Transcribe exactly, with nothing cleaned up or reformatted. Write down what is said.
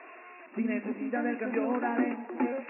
Si necesitas el cambio, dale.